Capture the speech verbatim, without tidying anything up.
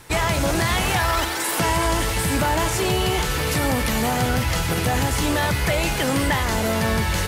やいもないよさあ素晴らしい今日からまた始まっていくんだろう